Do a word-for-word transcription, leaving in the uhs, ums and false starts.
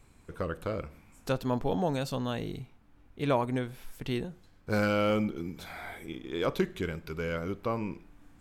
karaktär. Stöter man på många sådana i, i lag nu för tiden? Eh, jag tycker inte det, utan